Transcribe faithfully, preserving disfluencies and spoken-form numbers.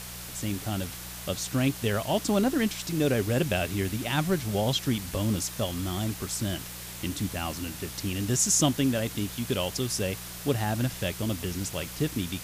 same kind of, of strength there. Also, another interesting note I read about here, the average Wall Street bonus fell nine percent in two thousand fifteen. And this is something that I think you could also say would have an effect on a business like Tiffany, because